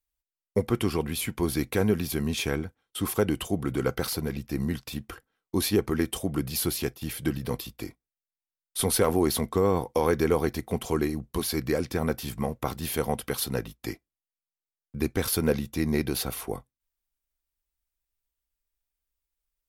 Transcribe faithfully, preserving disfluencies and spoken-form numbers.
On peut aujourd'hui supposer qu'Anneliese Michel souffrait de troubles de la personnalité multiple, aussi appelés troubles dissociatifs de l'identité. Son cerveau et son corps auraient dès lors été contrôlés ou possédés alternativement par différentes personnalités. Des personnalités nées de sa foi.